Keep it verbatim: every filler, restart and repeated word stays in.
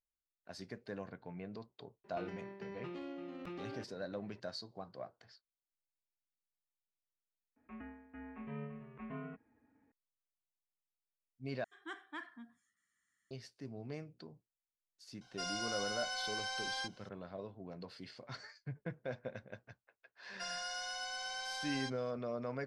Así que te lo recomiendo totalmente, ¿ok? Tienes que darle un vistazo cuanto antes. Mira, en este momento, si te digo la verdad, solo estoy súper relajado jugando FIFA. Sí, no, no, no me